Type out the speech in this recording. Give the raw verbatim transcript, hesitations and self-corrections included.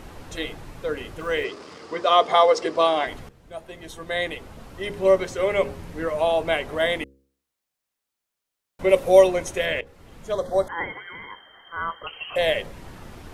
fifteen thirty-three. With our powers combined, nothing is remaining. E pluribus unum, we are all mad granny. Open a portal instead. Teleport head.